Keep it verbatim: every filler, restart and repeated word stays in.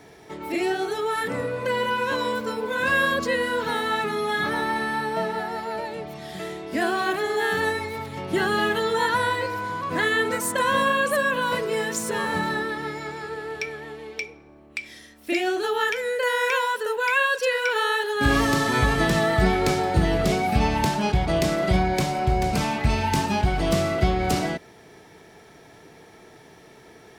Feel the wonder of the world, you are alive. You're alive, you're alive, and the stars are on your side. Feel the wonder of the world, you are alive.